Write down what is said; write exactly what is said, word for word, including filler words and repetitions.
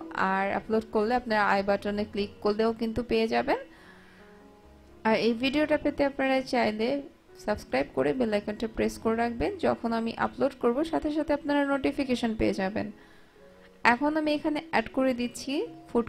আর upload করলে আপনারা I বাটনে ক্লিক করলেও কিন্তু পেয়ে যাবেন। আর এই ভিডিওটা পেতে আপনারা চাইলে সাবস্ক্রাইব করে বেল আইকনটা প্রেস করে রাখবেন, যখন আমি আপলোড করব সাথে সাথে আপনারা নোটিফিকেশন পেয়ে যাবেন। এখন আমি এখানে অ্যাড করে দিচ্ছি ফুড